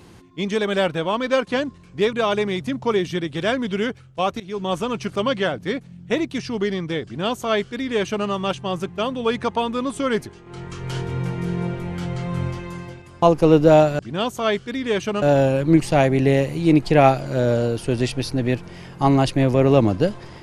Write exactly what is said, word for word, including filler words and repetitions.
İncelemeler devam ederken Devri Alem Eğitim Kolejleri Genel Müdürü Fatih Yılmaz'dan açıklama geldi. Her iki şubenin de bina sahipleriyle yaşanan anlaşmazlıktan dolayı kapandığını söyledi. Halkalı'da bina sahipleriyle yaşanan e, mülk sahibiyle yeni kira e, sözleşmesinde bir anlaşmaya varılamadı.